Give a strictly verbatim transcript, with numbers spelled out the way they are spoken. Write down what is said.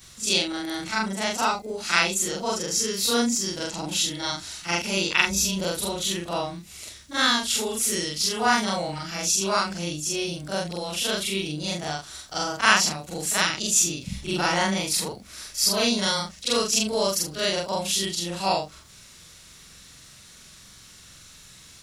姐们呢，他们在照顾孩子或者是孙子的同时呢，还可以安心的做志工。那除此之外呢，我们还希望可以接引更多社区里面的呃大小菩萨一起礼拜咱的厝，所以呢，就经过组队的公示之后，